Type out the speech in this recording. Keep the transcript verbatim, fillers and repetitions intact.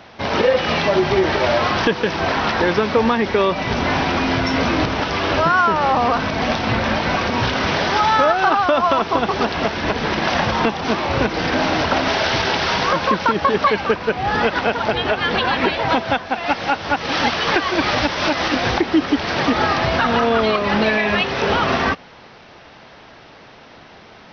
There's Uncle Michael. Whoa! Oh man.